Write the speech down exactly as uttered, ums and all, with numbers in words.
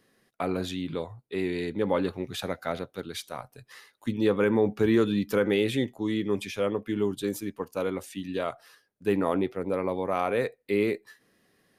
all'asilo e mia moglie comunque sarà a casa per l'estate. Quindi avremo un periodo di tre mesi in cui non ci saranno più le urgenze di portare la figlia dai nonni per andare a lavorare e